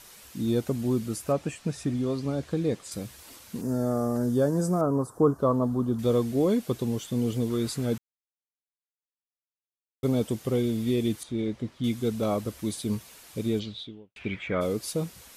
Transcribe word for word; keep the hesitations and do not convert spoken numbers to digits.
И это будет достаточно серьезная коллекция. Я не знаю, насколько она будет дорогой, потому что нужно выяснять по интернету, проверить, какие года, допустим, реже всего встречаются.